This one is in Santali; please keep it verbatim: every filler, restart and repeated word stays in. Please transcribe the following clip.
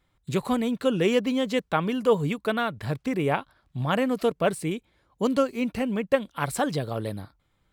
ᱡᱚᱠᱷᱚᱱ ᱤᱧ ᱠᱚ ᱞᱟᱹᱭ ᱟᱹᱫᱤᱧᱟ ᱡᱮ ᱛᱟᱢᱤᱞ ᱫᱚ ᱦᱩᱭᱩᱜ ᱠᱟᱱᱟ ᱫᱷᱟᱹᱨᱛᱤ ᱨᱮᱭᱟᱜ ᱢᱟᱨᱮᱱ ᱩᱛᱟᱹᱨ ᱯᱟᱹᱨᱥᱤ ᱩᱱᱫᱚ ᱤᱧ ᱴᱷᱮᱱ ᱢᱤᱫᱴᱟᱝ ᱟᱨᱥᱟᱞ ᱡᱟᱜᱟᱣ ᱞᱮᱱᱟ ᱾